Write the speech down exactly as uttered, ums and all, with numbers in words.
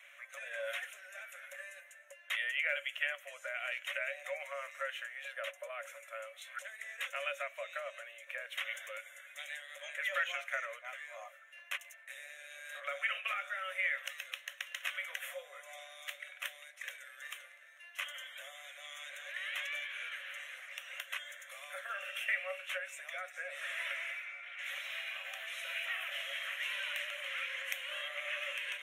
Yeah. Yeah, you gotta be careful with that Ike. That Gohan pressure, you just gotta block sometimes. Unless I fuck up and then you catch me, but his pressure is kind of O D. Like, we don't block around here. We go forward. Came on the trace and got that.